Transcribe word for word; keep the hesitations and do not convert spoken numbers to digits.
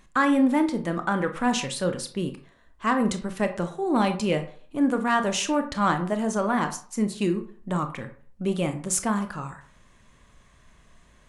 I invented them under pressure, so to speak, having to perfect the whole idea in the rather short time that has elapsed since you, Doctor, began the Sky Car."